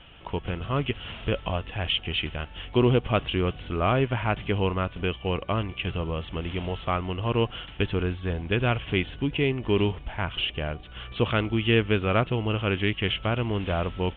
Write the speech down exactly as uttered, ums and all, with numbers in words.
کپنهاگ به آتش کشیدن. گروه پاتریوتس لایو حد که حرمت به قرآن کتاب آسمانی مسلمان ها رو به طور زنده در فیسبوک این گروه پخش کرد. سخنگوی وزارت امور خارجه کشورمون در